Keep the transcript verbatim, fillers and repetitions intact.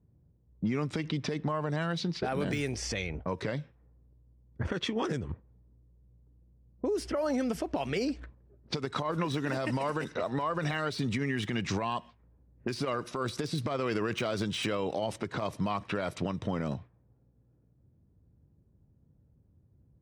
You don't think you'd take Marvin Harrison? That would there? be insane. Okay. I thought you wanted him. Who's throwing him the football? Me? So the Cardinals are going to have Marvin uh, Marvin Harrison Junior is going to drop. This is our first. This is, by the way, the Rich Eisen Show off the cuff mock draft one point oh.